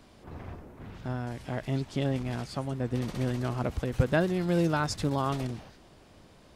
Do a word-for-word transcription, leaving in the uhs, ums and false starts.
uh, or, and killing uh, someone that didn't really know how to play. But that didn't really last too long, and